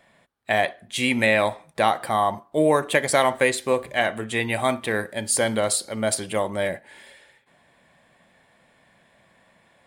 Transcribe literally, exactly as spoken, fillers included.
at gmail dot com, or check us out on Facebook at Virginia Hunter and send us a message on there.